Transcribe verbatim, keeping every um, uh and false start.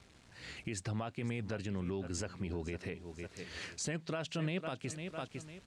इस धमाके में दर्जनों लोग जख्मी हो गए थे। संयुक्त राष्ट्र ने पाकिस्तान